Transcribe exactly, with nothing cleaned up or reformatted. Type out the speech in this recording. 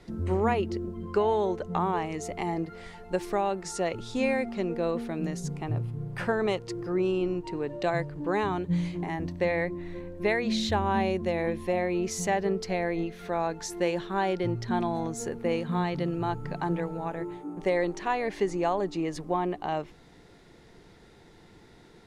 bright gold eyes, and the frogs uh, here can go from this kind of Kermit green to a dark brown, and they're very shy, they're very sedentary frogs. They hide in tunnels, they hide in muck underwater. Their entire physiology is one of